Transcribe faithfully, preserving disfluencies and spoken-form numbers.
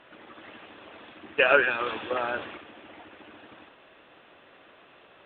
क्या